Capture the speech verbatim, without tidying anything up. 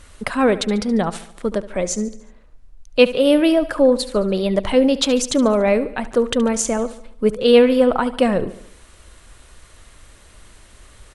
encouragement enough for the present. If Ariel calls for me in the pony chase tomorrow, I thought to myself, with Ariel I go.